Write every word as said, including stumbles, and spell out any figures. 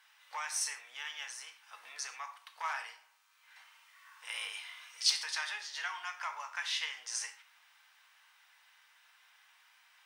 kwase munyanyazi agumize makutware eh chito chacho kigira unakabwa kashengize